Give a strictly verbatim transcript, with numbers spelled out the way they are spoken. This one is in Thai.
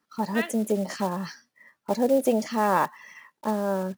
ขอโทษจริง ๆ ค่ะ ขอโทษจริง ๆ ค่ะ เอ่อ